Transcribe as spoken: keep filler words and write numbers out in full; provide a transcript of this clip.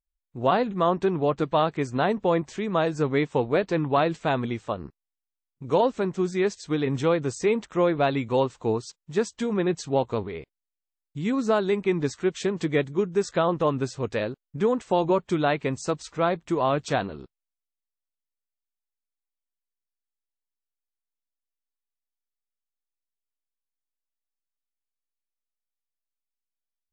Wild Mountain Water Park is nine point three miles away for wet and wild family fun. Golf enthusiasts will enjoy the Saint Croix Valley Golf Course, just two minutes walk away. Use our link in description to get good discount on this hotel. Don't forget to like and subscribe to our channel.